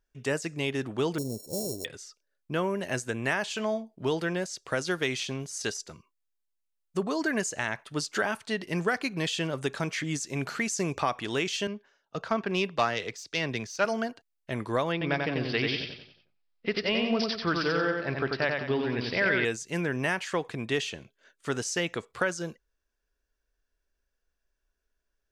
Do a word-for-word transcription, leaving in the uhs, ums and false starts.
designated wilderness areas, known as the National Wilderness Preservation System. The Wilderness Act was drafted in recognition of the country's increasing population, accompanied by expanding settlement and growing mechanization. Its aim was to preserve and protect wilderness areas in their natural condition for the sake of present